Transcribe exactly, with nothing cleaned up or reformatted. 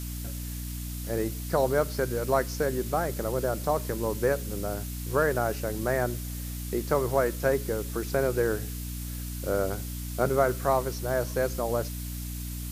And he called me up and said, I'd like to sell you the bank. And I went down and talked to him a little bit, and a very nice young man. He told me what he'd take, a percent of their uh, undivided profits and assets and all that stuff.